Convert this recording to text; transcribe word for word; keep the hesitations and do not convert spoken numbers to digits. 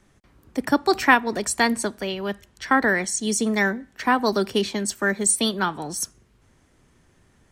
The couple traveled extensively, with charterists using their travel locations for his Saint novels.